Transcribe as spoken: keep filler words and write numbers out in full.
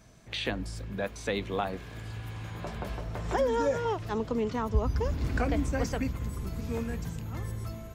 Actions that save lives. Hello, I'm a community health worker. Come okay. inside, speak to the